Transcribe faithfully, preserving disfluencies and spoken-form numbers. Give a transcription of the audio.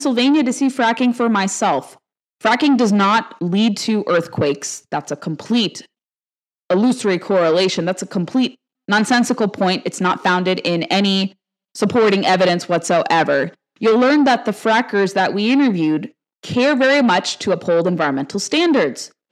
Pennsylvania to see fracking for myself. Fracking does not lead to earthquakes. That's a complete illusory correlation. That's a complete nonsensical point. It's not founded in any supporting evidence whatsoever. You'll learn that the frackers that we interviewed care very much to uphold environmental standards.